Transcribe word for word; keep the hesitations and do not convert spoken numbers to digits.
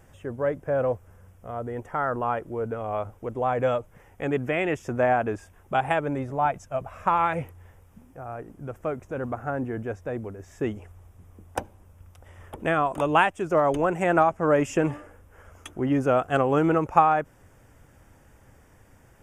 your brake pedal, uh, the entire light would, uh, would light up. And the advantage to that is by having these lights up high, uh, the folks that are behind you are just able to see. Now, the latches are a one-hand operation. We use a, an aluminum pipe.